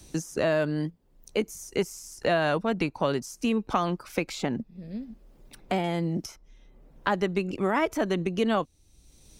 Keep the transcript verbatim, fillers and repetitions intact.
It's um, it's it's uh, what they call it, steampunk fiction, mm-hmm. and at the be- right at the beginning of